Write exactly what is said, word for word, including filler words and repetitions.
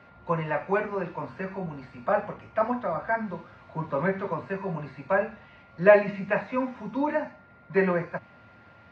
con el acuerdo del Consejo Municipal, porque estamos trabajando junto a nuestro Consejo Municipal, la licitación futura de los estacionamientos.